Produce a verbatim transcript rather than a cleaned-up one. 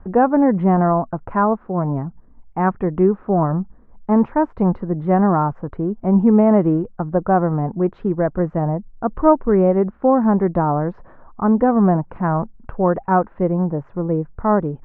The Governor General of California, after due form, and trusting to the generosity and humanity of the government which he represented, appropriated four hundred dollars on government account toward outfitting this relief party.